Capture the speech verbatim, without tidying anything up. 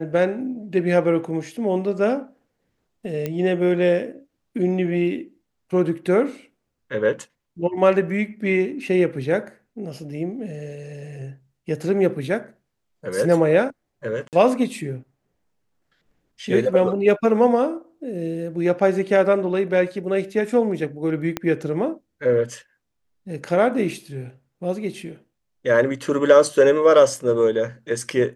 Ben de bir haber okumuştum. Onda da e, yine böyle ünlü bir prodüktör Evet. normalde büyük bir şey yapacak. Nasıl diyeyim? E, yatırım yapacak Evet. sinemaya. Evet. Vazgeçiyor. Diyor ki Şeyden ben bunu yaparım ama e, bu yapay zekadan dolayı belki buna ihtiyaç olmayacak bu böyle büyük bir yatırıma. Evet. E, karar değiştiriyor. Vazgeçiyor. Yani bir türbülans dönemi var aslında böyle. Eski